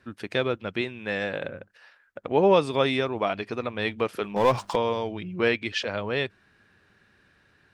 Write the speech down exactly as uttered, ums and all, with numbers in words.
في كبد ما بين آه، وهو صغير، وبعد كده لما يكبر في المراهقة ويواجه شهوات